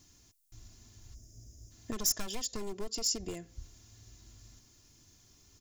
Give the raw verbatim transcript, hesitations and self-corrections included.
расскажи что нибудь о себе